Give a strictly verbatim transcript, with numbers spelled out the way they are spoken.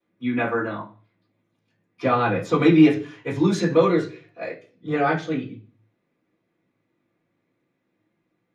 You never know. Got it. So maybe if, if Lucid Motors, uh, you know, actually